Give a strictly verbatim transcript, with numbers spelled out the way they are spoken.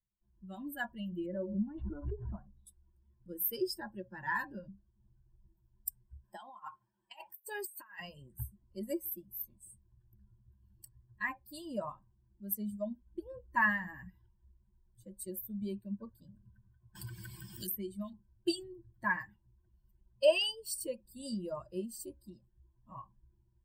Vamos aprender algumas profissões. Você está preparado? Então, ó, exercise, exercícios. Aqui, ó, vocês vão pintar. Deixa a tia subir aqui um pouquinho. Vocês vão pintar. Este aqui, ó, este aqui, ó,